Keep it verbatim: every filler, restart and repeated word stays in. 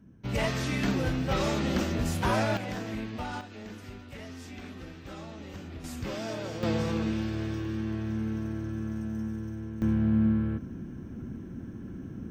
Get you alone in this world. I can't be bothered to get you alone in this world.